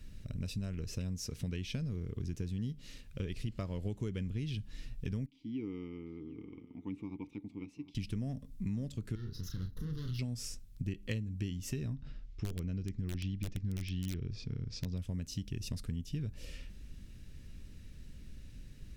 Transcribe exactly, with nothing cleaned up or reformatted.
National Science Foundation euh, aux États-Unis, euh, écrit par Rocco Ebenbridge, et donc qui, euh, encore une fois, un rapport très controversé, qui justement montre que ce serait la convergence des N B I C hein, pour nanotechnologie, biotechnologie, euh, sciences de l'informatique et sciences cognitives.